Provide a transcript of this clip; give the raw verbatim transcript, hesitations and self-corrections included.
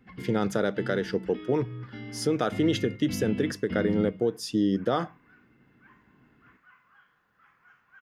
finanțarea pe care și-o propun? Sunt, ar fi niște tips and tricks pe care ni le poți da?